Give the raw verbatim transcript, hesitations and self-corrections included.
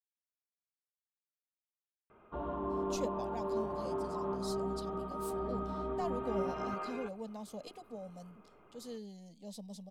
确保让客户可以正常的使用产品跟服务。那如果呃客户有问到说，诶，如果我们就是有什么什么